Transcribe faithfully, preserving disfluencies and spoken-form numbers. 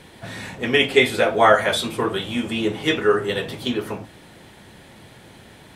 In many cases, that wire has some sort of a U V inhibitor in it to keep it from